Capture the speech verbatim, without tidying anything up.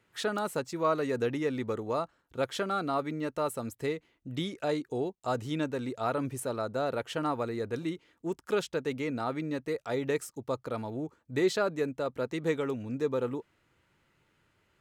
ರಕ್ಷಣಾ ಸಚಿವಾಲಯದಡಿಯಲ್ಲಿ ಬರುವ ರಕ್ಷಣಾ ನಾವೀನ್ಯತಾ ಸಂಸ್ಥೆ ಡಿಐಒ ಅಧೀನದಲ್ಲಿ ಆರಂಭಿಸಲಾದ ರಕ್ಷಣಾ ವಲಯದಲ್ಲಿ ಉತ್ಕೃಷ್ಟತೆಗೆ ನಾವೀನ್ಯತೆ ಐಡೆಕ್ಸ್ ಉಪಕ್ರಮವು ದೇಶಾದ್ಯಂತ ಪ್ರತಿಭೆಗಳು ಮುಂದೆ ಬರಲು